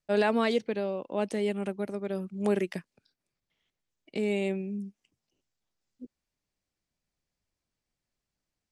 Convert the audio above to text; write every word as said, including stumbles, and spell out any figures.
Lo hablamos ayer, pero, o antes de ayer, no recuerdo, pero muy rica. Em,